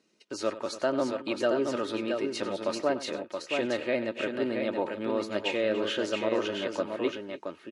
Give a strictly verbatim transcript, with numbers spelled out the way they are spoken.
з Оркостаном і дали зрозуміти цьому посланцю, що негайне припинення вогню означає лише замороження конфлікту